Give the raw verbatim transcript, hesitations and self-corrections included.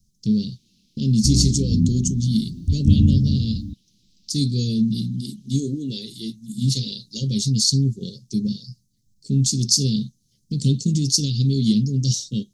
对吧？那你这些就要多注意，要不然的话，这个你你你有雾霾也影响老百姓的生活，对吧？空气的质量，那可能空气的质量还没有严重到